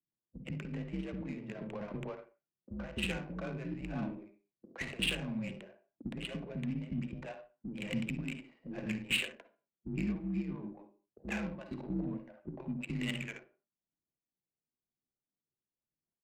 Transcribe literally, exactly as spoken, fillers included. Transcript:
empeta neija kweyongyera mporampora kandi eshaaha mukaaga ziihawe kuhisa eshaaha mwenda twiija kuba twine empeta eya degrees abiri n'ishatu. Era obwire obwo tihariho masiko goona g'okugwiza enjura.